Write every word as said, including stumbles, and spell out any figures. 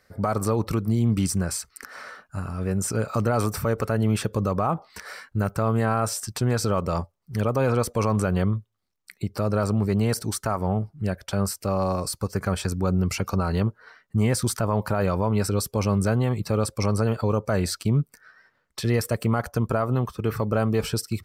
bardzo utrudni im biznes. A więc od razu twoje pytanie mi się podoba. Natomiast czym jest RODO? RODO jest rozporządzeniem i to od razu mówię, nie jest ustawą, jak często spotykam się z błędnym przekonaniem. Nie jest ustawą krajową, jest rozporządzeniem i to rozporządzeniem europejskim, czyli jest takim aktem prawnym, który w obrębie wszystkich